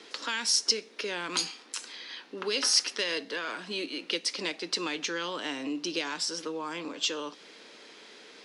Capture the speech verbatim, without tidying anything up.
plastic um, whisk that uh, you, it gets connected to my drill and degasses the wine, which will